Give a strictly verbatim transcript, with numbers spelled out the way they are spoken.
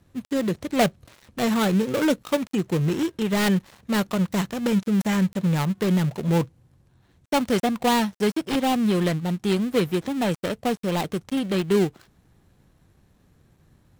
chưa được thiết lập, đòi hỏi những nỗ lực không chỉ của Mỹ, Iran mà còn cả các bên trung gian trong nhóm P năm cộng một. Trong thời gian qua, giới chức Iran nhiều lần bàn tiếng về việc nước này sẽ quay trở lại thực thi đầy đủ